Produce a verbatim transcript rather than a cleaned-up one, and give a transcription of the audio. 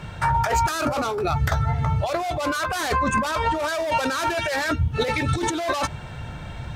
Star बनाऊंगा। और वो बनाता है, कुछ बाप जो है वो बना देते हैं, लेकिन कुछ लोग